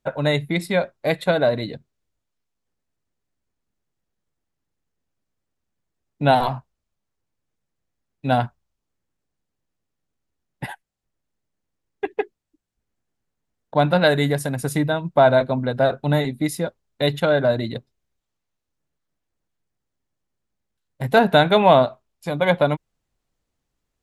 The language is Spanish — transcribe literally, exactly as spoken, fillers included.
Un edificio hecho de ladrillo. No, no. ¿Cuántos ladrillos se necesitan para completar un edificio hecho de ladrillo? Estos están como, siento que están